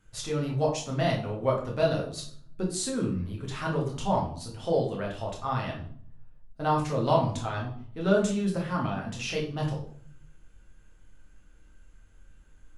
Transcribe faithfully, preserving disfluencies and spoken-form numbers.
She only watched the men or worked the bellows, but soon he could handle the tongs and hold the red-hot iron. And after a long time, he learned to use the hammer and to shape metal.